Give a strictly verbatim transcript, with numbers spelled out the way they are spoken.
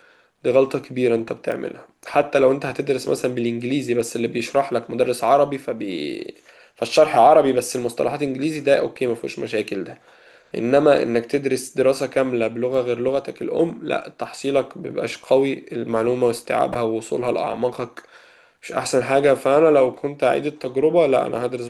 دي غلطة كبيرة انت بتعملها. حتى لو انت هتدرس مثلا بالانجليزي بس اللي بيشرح لك مدرس عربي فبي فالشرح عربي بس المصطلحات انجليزي، ده اوكي مفيهوش مشاكل ده. انما انك تدرس دراسة كاملة بلغة غير لغتك الام، لا، تحصيلك مبيبقاش قوي، المعلومة واستيعابها ووصولها لأعماقك مش احسن حاجة. فانا لو كنت اعيد التجربة، لا، انا هدرس